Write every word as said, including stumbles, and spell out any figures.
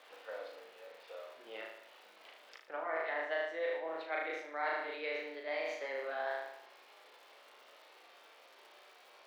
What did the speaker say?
impressive yet, so. Yeah. But alright guys, that's it. We're going to try to get some riding videos in today, so uh,